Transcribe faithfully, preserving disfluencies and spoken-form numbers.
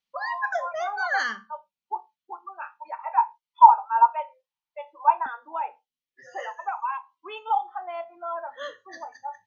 ว้ายมันตื่นเต้นอ่ะพุดพุดมึงอ่ะกูอยากให้แบบถอดออกมาแล้วเป็นเป็นชุดว่ายน้ำด้วยเสร็จแล้วก็แบบว่าวิ่งลงทะเลไปเลยแบบสวยแบบ